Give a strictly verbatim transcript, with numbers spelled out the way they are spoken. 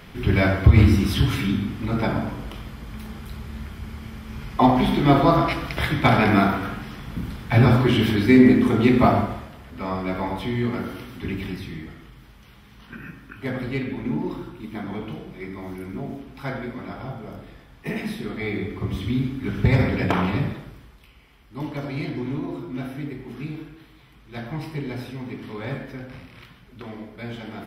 de la poésie soufie notamment. En plus de m'avoir pris par la main, alors que je faisais mes premiers pas dans l'aventure de l'écriture. Gabriel Bounour, qui est un breton et dont le nom traduit en arabe serait comme suit, le père de la lumière. Donc Gabriel Bounour m'a fait découvrir la constellation des poètes dont Benjamin